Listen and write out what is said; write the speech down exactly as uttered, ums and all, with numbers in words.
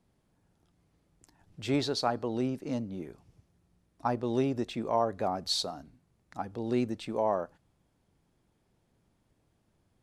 Jesus, I believe in you. I believe that you are God's Son. I believe that you are